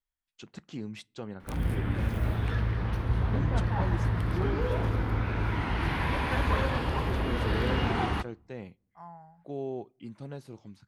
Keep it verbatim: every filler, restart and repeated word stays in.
좀 특히 음식점이나 카페 이런 데 엄청 빨리 생겨요. 그래서 여행 짤 때 꼭 어. 인터넷으로 검색